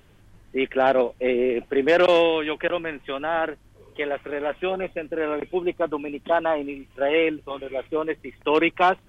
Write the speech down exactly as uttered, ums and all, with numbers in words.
Sí, claro. Eh, primero yo quiero mencionar que las relaciones entre la República Dominicana y Israel son relaciones históricas